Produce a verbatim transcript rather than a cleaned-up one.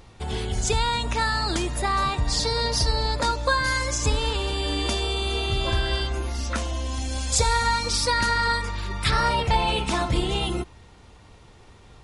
健康理财事事都关心，正声台北调频。